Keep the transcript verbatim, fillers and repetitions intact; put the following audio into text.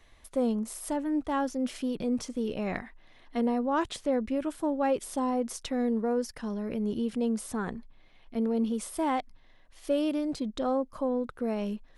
things seven thousand feet into the air, and I watched their beautiful white sides turn rose color in the evening sun, and when he set, fade into dull cold gray,